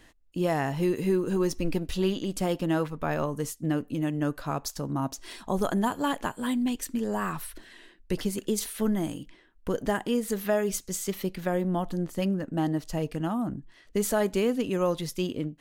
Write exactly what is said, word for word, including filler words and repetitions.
Yeah, who who who has been completely taken over by all this no you know no carbs till mobs. Although and that line that line makes me laugh because it is funny, but that is a very specific, very modern thing that men have taken on. This idea that you're all just eating